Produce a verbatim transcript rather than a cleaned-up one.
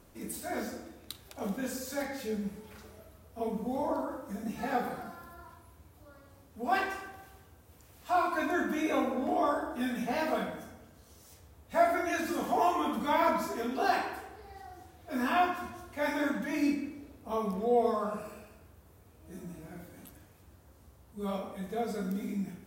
It says of this section, a war in heaven. What? How can there be a war in heaven? Heaven is the home of God's elect. And how can there be a war in heaven? Well, it doesn't mean